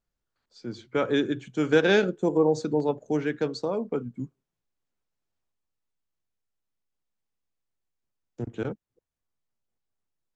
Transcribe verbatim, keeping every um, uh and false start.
C'est super. Et, et tu te verrais te relancer dans un projet comme ça ou pas du tout? Ok.